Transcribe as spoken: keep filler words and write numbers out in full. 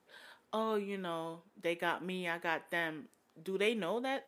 oh, you know, they got me, I got them. Do they know that